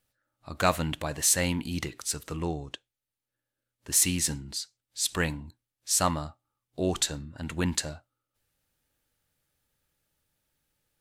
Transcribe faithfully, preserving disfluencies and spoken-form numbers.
are governed by the same edicts of the Lord. The seasons, spring, summer, autumn, and winter,